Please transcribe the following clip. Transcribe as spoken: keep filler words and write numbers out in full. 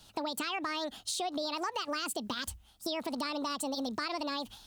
the way tire buying should be. And I love that last at bat here for the Diamondbacks in the, in the bottom of the ninth.